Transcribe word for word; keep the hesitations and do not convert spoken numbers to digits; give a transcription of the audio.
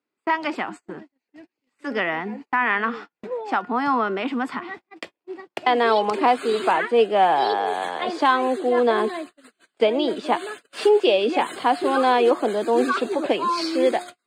三个小时，四个人。当然了，小朋友们没什么踩。现在呢，我们开始把这个香菇呢整理一下，清洁一下。他说呢，有很多东西是不可以吃的。